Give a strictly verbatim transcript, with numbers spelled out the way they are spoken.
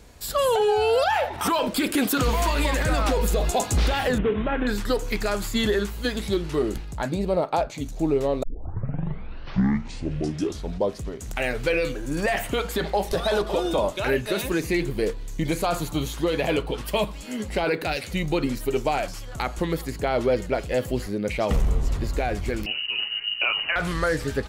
Drop kick into the fucking helicopter. Oh, that is the maddest drop kick I've seen in fiction, bro. And these men are actually cooling around like, someone get some bug spray. And then Venom left hooks him off the helicopter. Oh, and then just for the sake of it, he decides to destroy the helicopter, trying to catch two bodies for the vibe. I promise this guy wears black Air Forces in the shower, bro. This guy is jelly. I haven't managed to